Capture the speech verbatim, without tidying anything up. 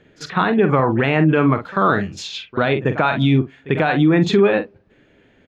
it's kind of a random occurrence, right? That got you that got you into it.